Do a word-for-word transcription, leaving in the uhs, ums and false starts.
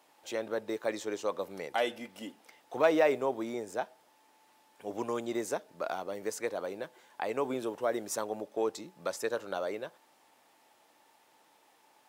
kyandibadde kalisoleswa wa government I G G kuba ye alina obuyinza obunoonyereza aba investigator abayina alina obuyinza obutwala emisango mu kooti ba state atona abayina